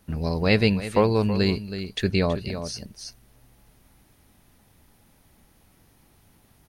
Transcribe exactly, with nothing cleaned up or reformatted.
while waving forlornly to the audience.